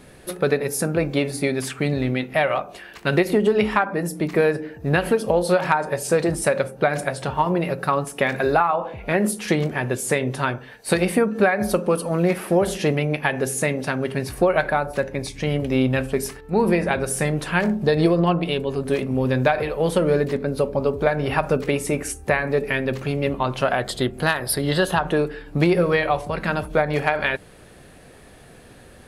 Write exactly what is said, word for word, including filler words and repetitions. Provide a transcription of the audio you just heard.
but then it simply gives you the screen limit error. Now this usually happens because Netflix also has a certain set of plans as to how many accounts can allow and stream at the same time. So if your plan supports only four streaming at the same time, which means four accounts that can stream the Netflix movies at the same time, then you will not be able to do it more than that. It also really depends upon the plan. You have the basic, standard and the premium ultra H D plan. So you just have to be aware of what kind of plan you have and